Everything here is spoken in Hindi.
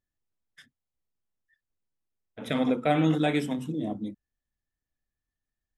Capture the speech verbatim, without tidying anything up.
अच्छा, मतलब करण औजला के सॉन्ग सुने आपने?